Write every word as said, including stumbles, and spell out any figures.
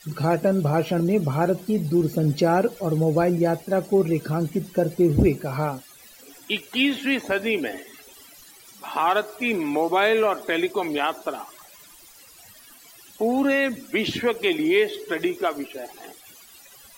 उद्घाटन भाषण में भारत की दूरसंचार और मोबाइल यात्रा को रेखांकित करते हुए कहा, इक्कीसवीं सदी में भारत की मोबाइल और टेलीकॉम यात्रा पूरे विश्व के लिए स्टडी का विषय है।